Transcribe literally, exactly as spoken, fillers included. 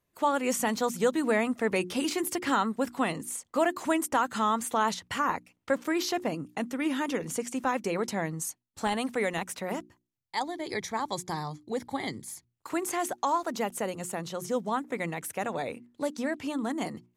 Quality essentials you'll be wearing for vacations to come with Quince. Go to quince.com slash pack for free shipping and three sixty-five day returns. Planning for your next trip? Elevate your travel style with Quince. Quince has all the jet-setting essentials you'll want for your next getaway, like European linen,